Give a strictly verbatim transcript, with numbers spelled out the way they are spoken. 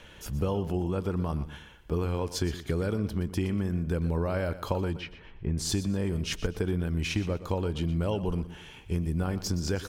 Belleville Leatherman. Belle hat sich gelernt mit ihm in der Moriah College in Sydney und später in der Yeshiva College in Melbourne in den neunzehnhundertsechziger